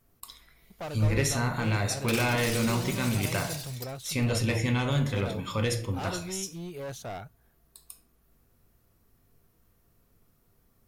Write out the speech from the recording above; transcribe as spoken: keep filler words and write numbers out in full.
Ingresa a la Escuela Aeronáutica Militar, siendo seleccionado entre los mejores puntajes.